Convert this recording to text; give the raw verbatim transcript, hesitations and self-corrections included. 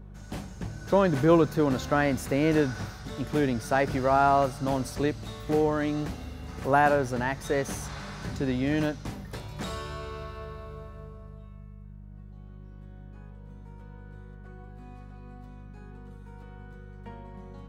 Trying to build it to an Australian standard, including safety rails, non-slip flooring, ladders and access to the unit.